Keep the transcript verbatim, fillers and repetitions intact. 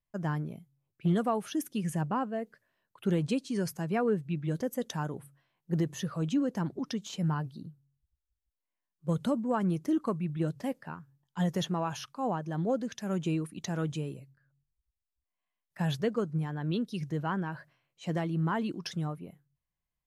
zadanie. Pilnował wszystkich zabawek, które dzieci zostawiały w bibliotece czarów, gdy przychodziły tam uczyć się magii. Bo to była nie tylko biblioteka, ale też mała szkoła dla młodych czarodziejów i czarodziejek. Każdego dnia na miękkich dywanach siadali mali uczniowie.